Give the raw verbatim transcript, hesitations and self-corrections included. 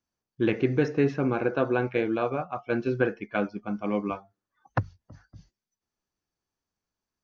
L'equip vesteix samarreta blanca i blava a franges verticals i pantaló blanc.